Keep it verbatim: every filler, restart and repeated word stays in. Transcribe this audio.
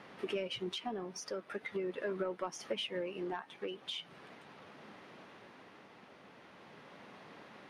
Propagation channels still preclude a robust fishery in that reach.